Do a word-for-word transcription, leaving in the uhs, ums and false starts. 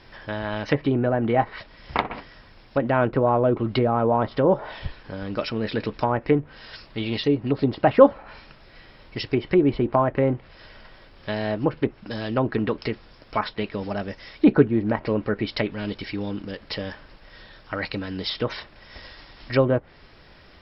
uh, fifteen mil M D F. Went down to our local D I Y store and got some of this little piping. As you can see, nothing special, just a piece of P V C piping. Uh, must be uh, non-conductive plastic or whatever. You could use metal and put a piece of tape around it if you want, but uh, I recommend this stuff. Drilled a